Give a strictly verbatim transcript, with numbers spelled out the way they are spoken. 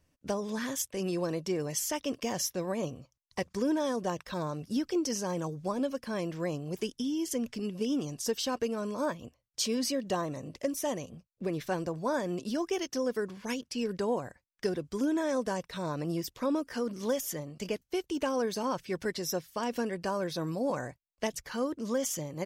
The last thing you want to do is second-guess the ring. At Blue Nile dot com, you can design a one-of-a-kind ring with the ease and convenience of shopping online. Choose your diamond and setting. When you find the one, you'll get it delivered right to your door. Go to Blue Nile dot com and use promo code LISTEN to get fifty dollars off your purchase of five hundred dollars or more. That's code LISTEN at